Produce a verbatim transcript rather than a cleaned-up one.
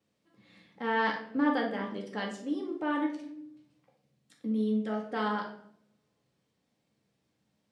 Ää, mä otan täältä nyt kans vimpan. Niin tota...